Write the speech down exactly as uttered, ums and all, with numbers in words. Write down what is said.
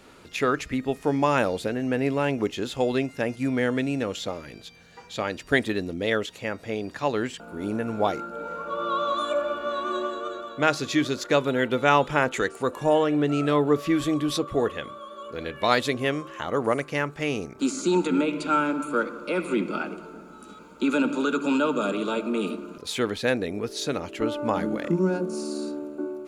Church, people for miles and in many languages holding Thank You Mayor Menino signs. Signs printed in the mayor's campaign colors, green and white. Massachusetts Governor Deval Patrick recalling Menino refusing to support him, then advising him how to run a campaign. He seemed to make time for everybody, even a political nobody like me. The service ending with Sinatra's My Way. Congrats.